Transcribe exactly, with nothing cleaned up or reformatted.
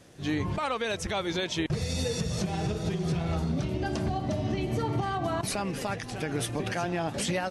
Panowie ciekawej rzeczy. Sam fakt tego spotkania, przyjazdu